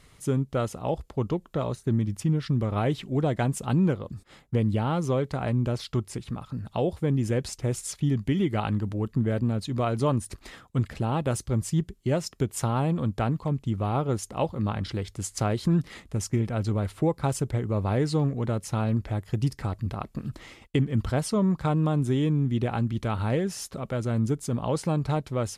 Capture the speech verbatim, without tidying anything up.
Sind das auch Produkte aus dem medizinischen Bereich oder ganz andere? Wenn ja, sollte einen das stutzig machen, auch wenn die Selbsttests viel billiger angeboten werden als überall sonst. Und klar, das Prinzip erst bezahlen und dann kommt die Ware ist auch immer ein schlechtes Zeichen. Das gilt also bei Vorkasse per Überweisung oder Zahlen per Kreditkartendaten. Im Impressum kann man sehen, wie der Anbieter heißt, ob er seinen Sitz im Ausland hat, was